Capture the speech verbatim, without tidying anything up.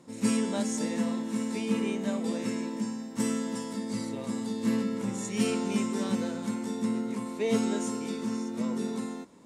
feel myself fading away. So receive me, brother, with your faithless kiss.